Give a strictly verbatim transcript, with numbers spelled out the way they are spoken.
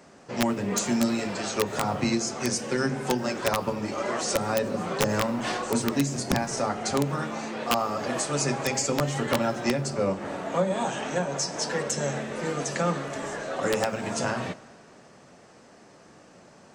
More than two million digital copies. His third full-length album, The Other Side of Down, was released this past October. Uh, I just want to say thanks so much for coming out to the expo. Oh yeah, yeah, it's, it's great to be able to come. Are you having a good time?